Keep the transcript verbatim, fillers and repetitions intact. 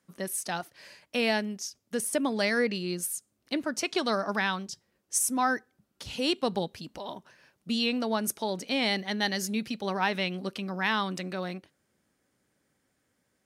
this stuff and the similarities in particular around smart, capable people being the ones pulled in. And then as new people arriving, looking around and going,